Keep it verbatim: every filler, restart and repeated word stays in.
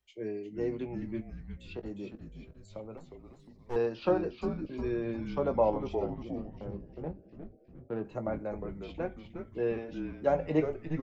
e, devrimci bir şeydi sanırım. E, şöyle şöyle, şöyle bağlamışlar. Yani, böyle temellendirmişler. E, yani elektrik